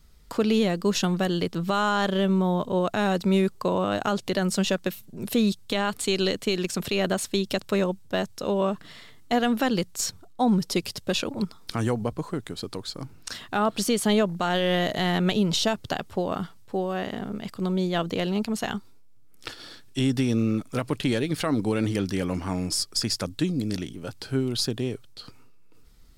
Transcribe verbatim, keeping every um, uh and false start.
kollegor som väldigt varm och, och ödmjuk och alltid den som köper fika till, till liksom fredagsfikat på jobbet och är en väldigt omtyckt person. Han jobbar på sjukhuset också. Ja, precis. Han jobbar eh, med inköp där på, på eh, ekonomiavdelningen kan man säga. I din rapportering framgår en hel del om hans sista dygn i livet. Hur ser det ut?